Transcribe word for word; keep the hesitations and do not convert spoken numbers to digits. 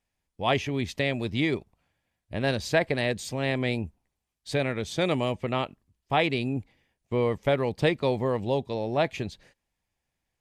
Why should we stand with you? And then a second ad slamming Senator Sinema for not fighting for federal takeover of local elections.